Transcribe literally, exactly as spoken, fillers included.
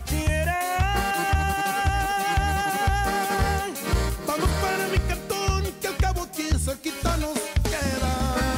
Vamos para mi cantón, que al cabo aquí cerquita nos queda.